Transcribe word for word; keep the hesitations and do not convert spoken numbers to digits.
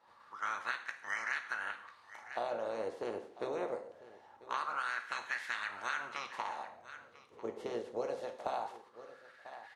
All this is whoever. I'm going to focus on one detail, which is what does it cost?